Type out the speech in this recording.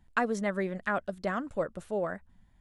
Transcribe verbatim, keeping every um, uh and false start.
I was never even out of Downport before.